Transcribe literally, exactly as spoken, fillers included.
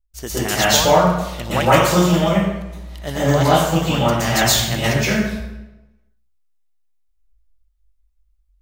to the taskbar and right-clicking on it, and then left-clicking on Task Manager.